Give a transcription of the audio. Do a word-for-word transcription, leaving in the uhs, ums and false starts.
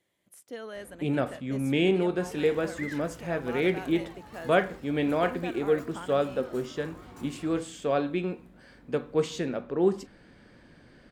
It still is, and I think Enough. that You this may really know the embodies syllabus, what you we should must care a have lot read about it, it, because but you may the things not that be our able to solve the economy question. If you are solving the question approach